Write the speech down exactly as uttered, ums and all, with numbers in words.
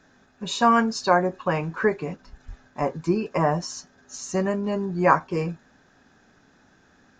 Hashan started playing cricket at D S Senanayake.